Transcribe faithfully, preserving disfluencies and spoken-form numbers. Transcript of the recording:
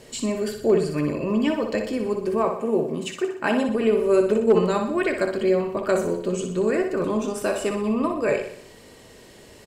В использовании у меня вот такие вот два пробничка. Они были в другом наборе, который я вам показывала тоже до этого, но уже совсем немного.